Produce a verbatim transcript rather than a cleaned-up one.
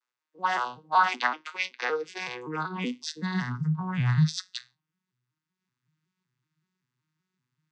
Well, why don't we go there right now? I asked.